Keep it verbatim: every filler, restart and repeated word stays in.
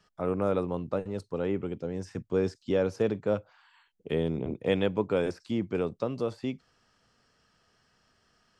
alguna de las montañas por ahí, porque también se puede esquiar cerca en, en época de esquí, pero tanto así